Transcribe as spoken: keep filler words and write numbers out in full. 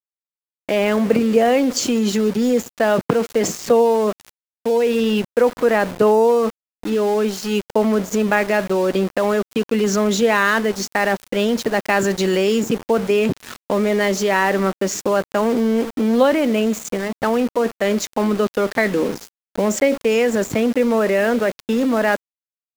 é um brilhante jurista, professor, foi procurador e hoje como desembargador. Então eu fico lisonjeada de estar à frente da Casa de Leis e poder homenagear uma pessoa tão, um, um lorenense, né, tão importante como o doutor Cardoso. Com certeza, sempre morando aqui, morar